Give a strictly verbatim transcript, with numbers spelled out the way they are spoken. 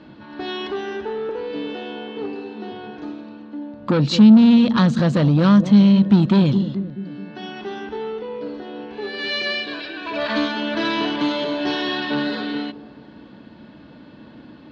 گلچینی از غزلیات بیدل.